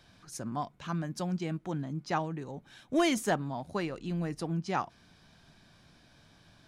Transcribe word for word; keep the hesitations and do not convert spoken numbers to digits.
什么他们中间不能交流？为什么会有因为宗教